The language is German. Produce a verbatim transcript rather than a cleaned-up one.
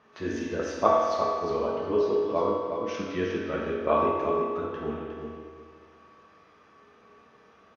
Sie das Fachsopran und studierte bei den Bari Katholen.